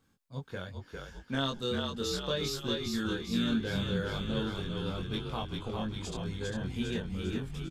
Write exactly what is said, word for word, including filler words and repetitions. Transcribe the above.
Okay. Okay. Now the now the, the space the, that you're in down there, I know that uh, Big Papa Corn used to be there, and he had moved.